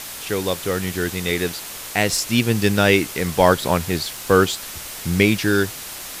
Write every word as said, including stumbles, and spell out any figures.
show love to our New Jersey natives as Stephen DeKnight embarks on his first major